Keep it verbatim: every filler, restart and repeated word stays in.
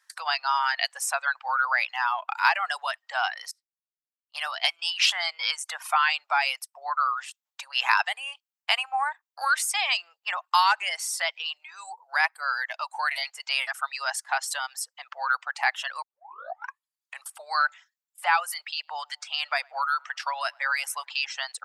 going on at the southern border right now, I don't know what does. You know, a nation is defined by its borders. Do we have any anymore? We're seeing, you know, August set a new record according to data from U S Customs and Border Protection, and four thousand people detained by Border Patrol at various locations